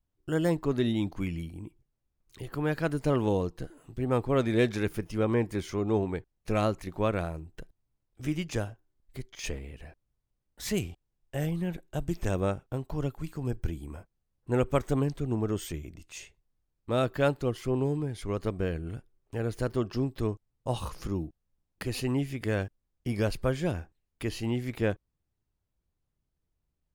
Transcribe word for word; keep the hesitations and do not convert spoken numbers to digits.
l'elenco degli inquilini. E come accade talvolta, prima ancora di leggere effettivamente il suo nome tra altri quaranta, vidi già che c'era. Sì, Einar abitava ancora qui come prima, nell'appartamento numero sedici, ma accanto al suo nome sulla tabella era stato aggiunto Hochfrüh, che significa i Gaspaggià, che significa